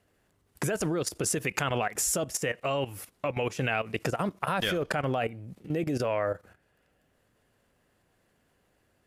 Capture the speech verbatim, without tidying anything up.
because that's a real specific kind of like subset of emotionality. Because I'm I yeah. feel kind of like niggas are